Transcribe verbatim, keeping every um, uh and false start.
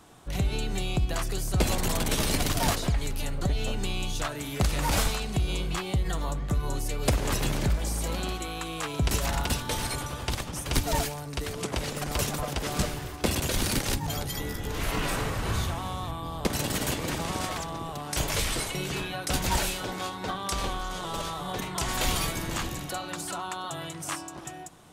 Pay me, that's cause I'm on money and fashion, you can't blame me. Shawty, you can't blame me. Me and all my bros, they was working in a Mercedes, yeah. Since day one, they were hating on my grind. Now they will visit the shine, very hard. Baby, I got money on my mind, dollar signs.